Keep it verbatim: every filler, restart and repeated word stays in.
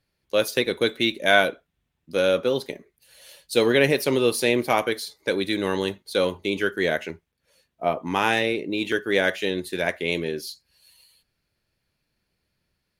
let's take a quick peek at the Bills game. So we're going to hit some of those same topics that we do normally. So knee-jerk reaction. Uh, my knee-jerk reaction to that game is